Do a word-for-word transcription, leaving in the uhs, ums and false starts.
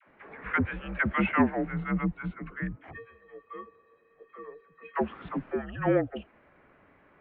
Tu ferais des unités pas chères, genre des Z A P des Sentry. Pour ça, c'est pas cher parce que ça prend mille euros en construction.